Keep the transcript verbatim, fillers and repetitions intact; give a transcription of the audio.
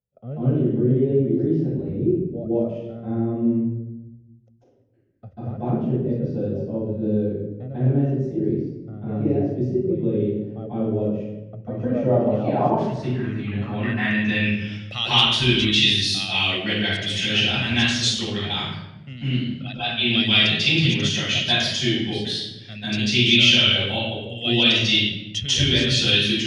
only really recently watched um, a bunch of episodes of the animated series. Um, yeah. Specifically, I watched, I'm pretty sure I watched, yeah, I watched The Secret of the Unicorn, and then part two, which is uh, Red Raptor's Treasure, and that's the story arc. Mm-hmm. But in the way that Tintin was structured, that's two books, and the T V show always did two episodes, which